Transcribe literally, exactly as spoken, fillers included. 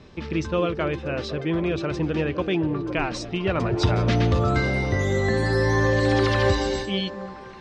Cristóbal Cabezas, bienvenidos a la sintonía de COPE en Castilla-La Mancha. Y